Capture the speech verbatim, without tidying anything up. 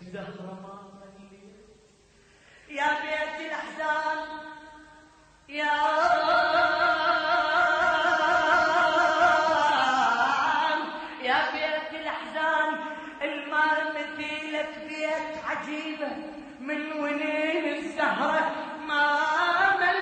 زهرة يا بيت الأحزان يا يا بيت الأحزان المال مثيلك بيت عجيبة من ونين الزهرة ما